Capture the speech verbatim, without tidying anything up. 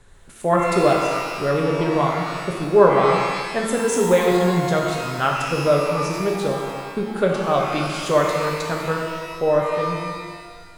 Forth to us, where we would be wrong, if we were wrong, and send us away with an injunction not to provoke Missus Mitchell, who couldn't help being short in her temper, poor thing.